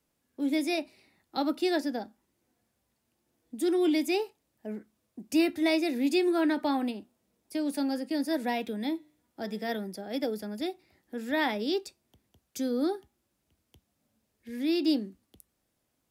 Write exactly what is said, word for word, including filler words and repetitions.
उसले चाहिँ अब के गर्छ त जुन उसले चाहिँ डेब्टलाई चाहिँ रिडिम गर्न पाउने चाहिँ उसँग चाहिँ के हुन्छ राइट हुने अधिकार हुन्छ है त उसँग चाहिँ राइट टु रिडिम